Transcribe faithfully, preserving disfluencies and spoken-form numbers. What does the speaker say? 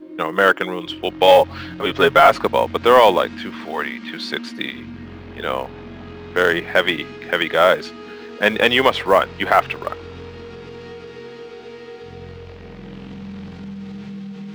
you know, American rules football, and we play basketball, but they're all like two forty, two sixty, you know, very heavy, heavy guys. And and you must run. You have to run.